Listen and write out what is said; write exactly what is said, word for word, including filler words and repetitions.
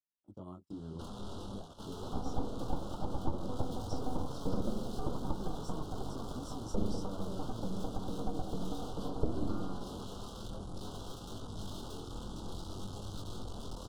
gone through exactly what I said. Just little bits and pieces of stuff.